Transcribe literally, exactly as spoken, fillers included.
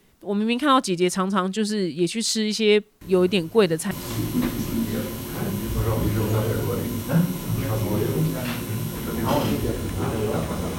我明明看到姐姐常常就是也去吃一些有一点贵的餐。